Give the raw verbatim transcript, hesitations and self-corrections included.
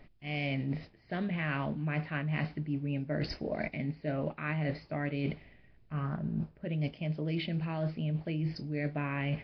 and somehow my time has to be reimbursed for. And so I have started um, putting a cancellation policy in place whereby